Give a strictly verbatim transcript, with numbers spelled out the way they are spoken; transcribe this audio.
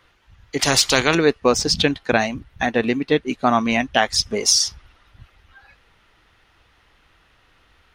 It has struggled with persistent crime and a limited economy and tax base.